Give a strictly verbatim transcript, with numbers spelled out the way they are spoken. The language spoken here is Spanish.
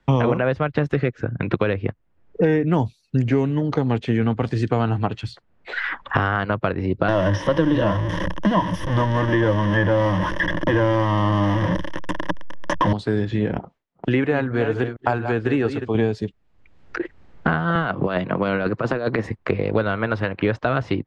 ¿Alguna vez marchaste, Hexa, en tu colegio? Eh, no, yo nunca marché, yo no participaba en las marchas. Ah, no participabas. ¿No te obligaban? No, no me obligaban, era, era, ¿cómo se decía? Libre albedrío, albedrío se podría decir. Ah, bueno, bueno, lo que pasa acá que es que, bueno, al menos en el que yo estaba, sí,